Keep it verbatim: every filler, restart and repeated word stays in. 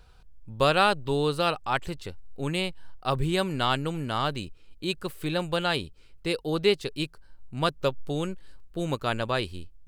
ब'रा दो ज्हार अट्ठ च, उ'नें अभियम नानुम नांऽ दी इक फिल्म बनाई ते ओह्‌दे च इक म्हत्तवपूर्ण भूमका नभाई ही।